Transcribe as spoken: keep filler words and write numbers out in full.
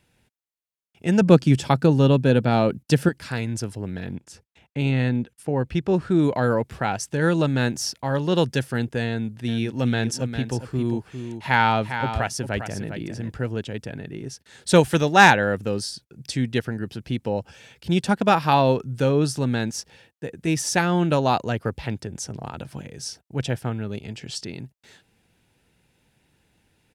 In the book, you talk a little bit about different kinds of lament. And for people who are oppressed, their laments are a little different than the laments of people who have oppressive identities and privileged identities. So for the latter of those two different groups of people, can you talk about how those laments, they sound a lot like repentance in a lot of ways, which I found really interesting.